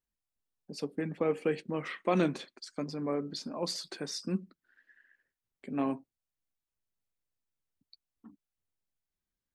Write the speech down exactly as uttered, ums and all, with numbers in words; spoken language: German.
Ist auf jeden Fall vielleicht mal spannend, das Ganze mal ein bisschen auszutesten. Genau.